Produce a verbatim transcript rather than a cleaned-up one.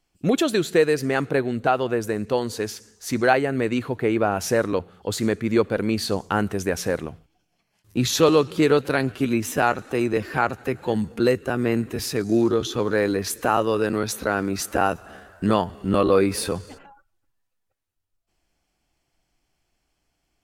Muchos de ustedes me han preguntado desde entonces si Brian me dijo que iba a hacerlo o si me pidió permiso antes de hacerlo. Y solo quiero tranquilizarte y dejarte completamente seguro sobre el estado de nuestra amistad. No, no lo hizo.